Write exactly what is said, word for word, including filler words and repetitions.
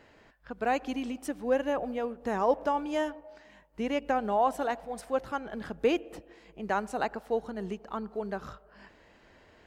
Gebruik hierdie lied se woorde om jou te help daarmee. Direk daarna sal ek vir ons voortgaan in gebed en dan sal ek 'n volgende lied aankondig.